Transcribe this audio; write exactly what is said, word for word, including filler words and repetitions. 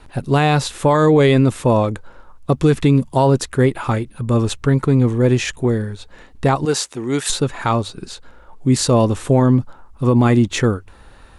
At last, far away in the fog, uplifting all its great height above a sprinkling of reddish squares, doubtless the roofs of houses, we saw the form of a mighty church.